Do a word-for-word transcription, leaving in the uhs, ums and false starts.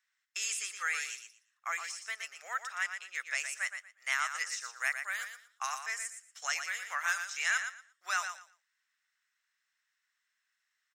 Easy Breathe. Are you spending more time in your basement now that it's your rec room, office, playroom, or home gym? Well,